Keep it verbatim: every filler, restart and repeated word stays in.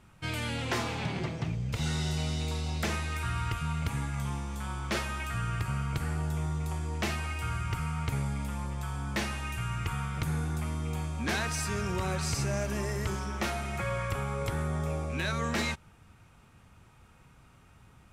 Nights in white satin, never read